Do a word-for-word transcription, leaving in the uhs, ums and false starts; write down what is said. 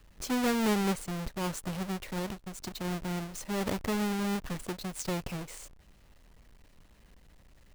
Two young men listened whilst the heavy tread of Mister Jellyband was heard echoing along the passage and staircase.